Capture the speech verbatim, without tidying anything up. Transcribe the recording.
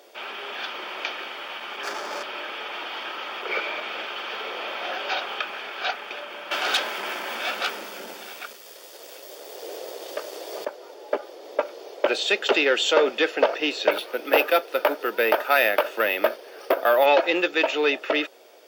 The sixty or so different pieces that make up the Hooper Bay kayak frame are all individually pre-